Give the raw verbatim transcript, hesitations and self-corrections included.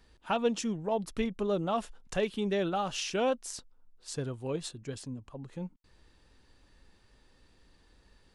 "Haven't you robbed people enough, taking their last shirts?" said a voice addressing the publican.